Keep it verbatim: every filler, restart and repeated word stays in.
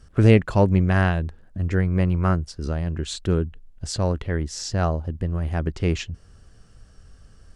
For they had called me mad, and during many months, as I understood, a solitary cell had been my habitation.